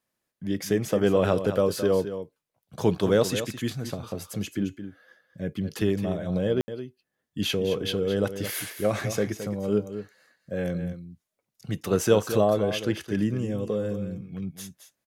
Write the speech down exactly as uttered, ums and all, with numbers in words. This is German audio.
wie gesehen, weil er halt eben auch sehr kontrovers ist bei gewissen Sachen. Also zum Beispiel äh, beim Thema Ernährung ist er, ist er relativ, ja, ich sage jetzt mal, ähm, mit einer sehr klaren, strikten Linie, oder? Ähm, und